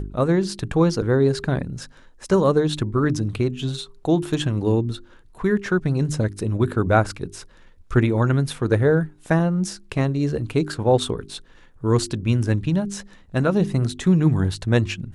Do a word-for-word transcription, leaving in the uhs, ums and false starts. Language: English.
others to toys of various kinds, still others to birds in cages, goldfish in globes, queer chirping insects in wicker baskets, pretty ornaments for the hair, fans, candies, and cakes of all sorts, roasted beans and peanuts, and other things too numerous to mention.